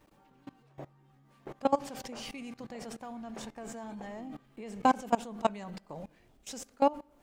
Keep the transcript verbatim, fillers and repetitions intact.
To, co w tej chwili tutaj zostało nam przekazane, jest bardzo ważną pamiątką. Wszystko